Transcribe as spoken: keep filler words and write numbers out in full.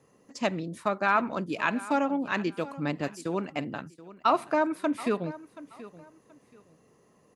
Terminvorgaben und die Anforderungen an die Dokumentation ändern. Aufgaben von Führung.